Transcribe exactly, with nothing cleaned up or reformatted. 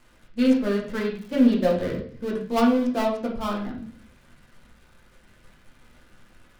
These were the three chimney builders who had flung themselves upon him.